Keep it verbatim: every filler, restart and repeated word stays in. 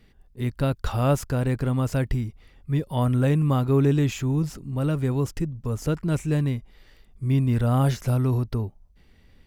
एका खास कार्यक्रमासाठी मी ऑनलाइन मागवलेले शूज मला व्यवस्थित बसत नसल्याने मी निराश झालो होतो.